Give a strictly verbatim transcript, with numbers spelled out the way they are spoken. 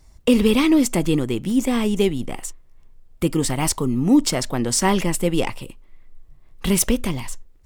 El verano está lleno de vida y de vidas. Te cruzarás con muchas cuando salgas de viaje. Respétalas.